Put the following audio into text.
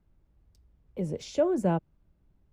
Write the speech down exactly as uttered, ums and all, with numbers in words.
is it shows up